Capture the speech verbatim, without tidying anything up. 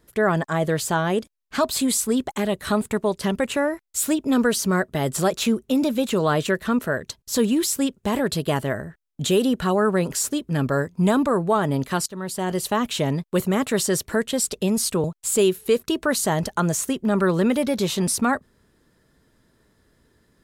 on either side helps you sleep at a comfortable temperature. Sleep Number Smart Beds let you individualize your comfort so you sleep better together. J D Power ranks Sleep Number number one in customer satisfaction with mattresses purchased in-store. Save fifty percent on the Sleep Number limited edition smart